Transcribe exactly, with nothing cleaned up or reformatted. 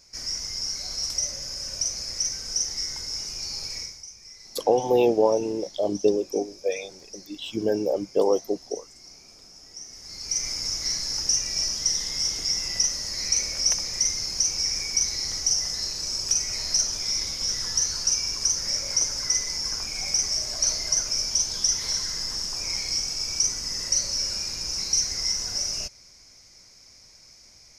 Only one umbilical vein in the human umbilical cord.